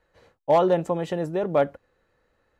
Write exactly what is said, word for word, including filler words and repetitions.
all the information is there, but